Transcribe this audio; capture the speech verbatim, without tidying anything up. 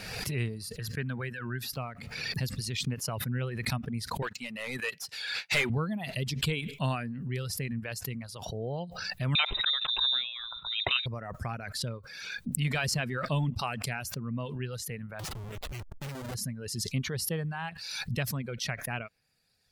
is has been the way that Roofstock has positioned itself, and really the company's core D N A. That hey, we're going to educate on real estate investing as a whole, and we're not about our product. So you guys have your own podcast, The Remote Real Estate Investor. Listening to this is interested in that, definitely go check that out.